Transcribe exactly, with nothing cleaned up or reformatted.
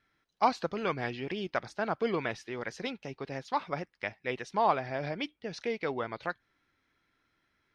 Aasta põllumehe žürii tabas täna põllumeeste juures ringkäiku tehes vahva hetke, leides Maalehe ühe mitte just kõige uuema trak-